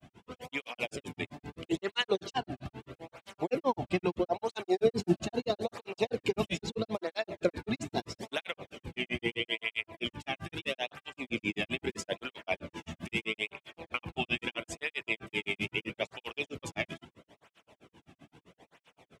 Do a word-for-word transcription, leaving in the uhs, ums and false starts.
y ojalá se esté. El tema de luchar. Bueno, que lo podamos también escuchar y darlo a conocer, que no es una manera de traer turistas. Claro, eh, el chat le da la posibilidad al empresario local de apoderarse del transporte de sus pasajeros.